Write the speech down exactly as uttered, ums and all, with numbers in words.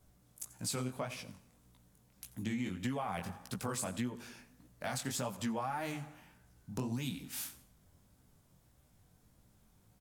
And so the question, do you, do I, to, to personally, do, ask yourself, do I believe